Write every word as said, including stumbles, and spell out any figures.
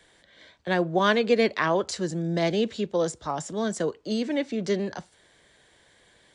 And I want to get it out to as many people as possible. And so even if you didn't